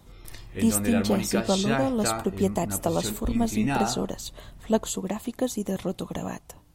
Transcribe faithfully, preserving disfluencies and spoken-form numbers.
Distingeix i valora les propietats de les formes impressores, flexogràfiques i de rotogravat.